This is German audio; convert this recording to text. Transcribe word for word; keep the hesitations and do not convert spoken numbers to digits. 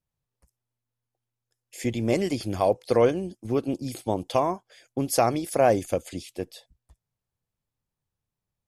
Für die männlichen Hauptrollen wurden Yves Montand und Sami Frey verpflichtet.